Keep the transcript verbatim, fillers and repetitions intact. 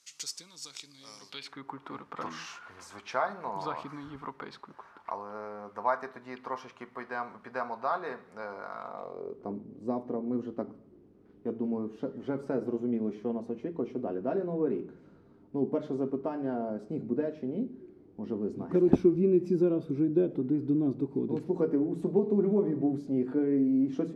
частина західноєвропейської культури, правильно? Тож, звичайно. Західноєвропейської культури. Але давайте тоді трошечки підемо, підемо далі. Там, завтра ми вже так, я думаю, вже все зрозуміло, що нас очікує, що далі. Далі Новий рік. Ну, перше запитання, сніг буде чи ні? Може, ви знаєте. Кажуть, що в Вінниці зараз вже йде, то десь до нас доходить. Ну, слухайте, у суботу у Львові був сніг, і щось